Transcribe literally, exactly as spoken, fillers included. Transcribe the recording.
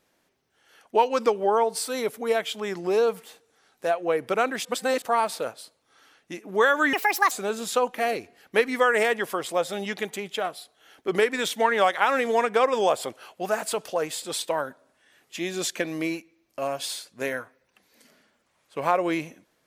What would the world see if we actually lived that way? But understand this process. Wherever your first lesson is, it's okay. Maybe you've already had your first lesson and you can teach us. But maybe this morning you're like, I don't even want to go to the lesson. Well, that's a place to start. Jesus can meet us there. So how do we